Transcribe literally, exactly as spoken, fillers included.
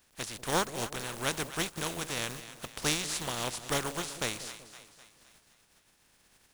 As he tore it open and read the brief note within, a pleased smile spread over his face.